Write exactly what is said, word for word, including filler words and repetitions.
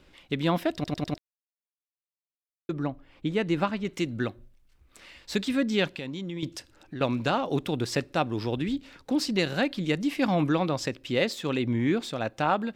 Eh bien en fait, on entend le blanc. Il y a des variétés de blanc. Ce qui veut dire qu'un Inuit lambda, autour de cette table aujourd'hui, considérerait qu'il y a différents blancs dans cette pièce, sur les murs, sur la table,